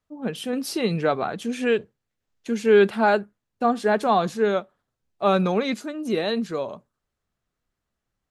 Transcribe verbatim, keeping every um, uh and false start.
我很生气，你知道吧？就是就是他当时还正好是呃农历春节，你知道。